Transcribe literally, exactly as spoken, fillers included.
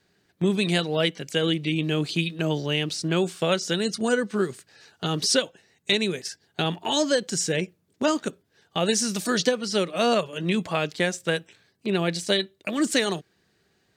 moving headlight that's L E D, no heat, no lamps, no fuss, and it's weatherproof. Um, so, anyways, um, all that to say, welcome. Uh, this is the first episode of a new podcast that, you know, I just, I, I want to say on a